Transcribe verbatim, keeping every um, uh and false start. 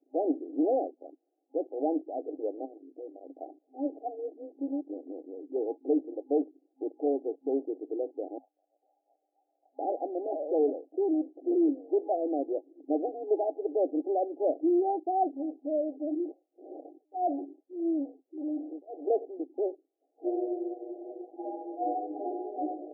One thing, yes. Just for once I can be a man and go my path. How come you do it? No, no, no. Your place in the boat would cause the soldiers to collect their hands. I am the next sailor. Please, please. Goodbye, my dear. Now, will you look after the boat until I'm there? Yes, I can save them. God bless you, sir.